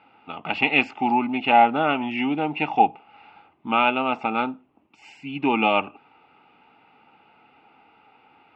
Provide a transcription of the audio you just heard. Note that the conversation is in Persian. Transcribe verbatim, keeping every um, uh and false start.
قشنگ اسکرول میکردم اینجوری بودم که خب من الان مثلا سی دلار